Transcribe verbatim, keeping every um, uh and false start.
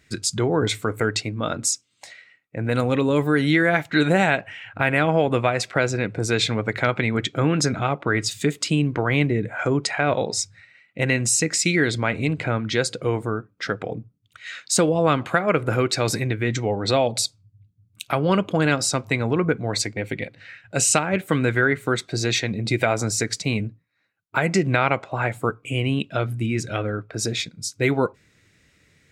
its doors for thirteen months. And then a little over a year after that, I now hold a vice president position with a company which owns and operates fifteen branded hotels. And in six years, my income just over tripled. So while I'm proud of the hotel's individual results, I want to point out something a little bit more significant. Aside from the very first position in two thousand sixteen, I did not apply for any of these other positions. They were